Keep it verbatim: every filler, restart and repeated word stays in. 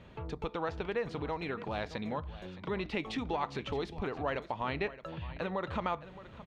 to put the rest of it in, so we don't need our glass anymore. We're going to take two blocks of choice, put it right up behind it, and then we're going to come out